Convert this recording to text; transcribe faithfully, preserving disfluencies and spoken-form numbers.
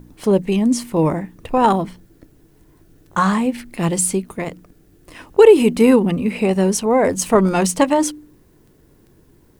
Philippians four twelve. I've got a secret. What do you do when you hear those words? For most of us,